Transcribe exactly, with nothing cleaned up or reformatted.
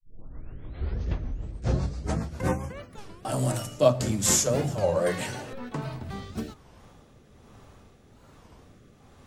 I wanna fuck you so hard.